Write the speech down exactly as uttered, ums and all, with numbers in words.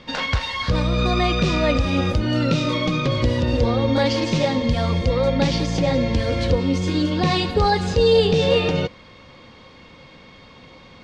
好好来过日子。我嘛是想要，我嘛是想要重新来做起。